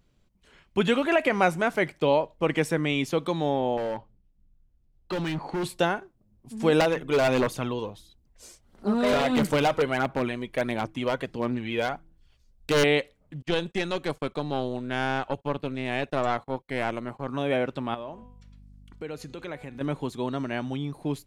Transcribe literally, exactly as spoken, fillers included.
Pues yo creo que la que más me afectó, porque se me hizo como, como injusta, fue la de, la de los saludos. Okay. O sea, que fue la primera polémica negativa que tuve en mi vida. Que yo entiendo que fue como una oportunidad de trabajo que a lo mejor no debía haber tomado. Pero siento que la gente me juzgó de una manera muy injusta.